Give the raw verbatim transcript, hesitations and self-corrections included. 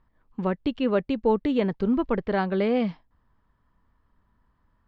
வட்டிக்கு வட்டி போட்டு என்ன துன்பப்படுத்துறாங்களே.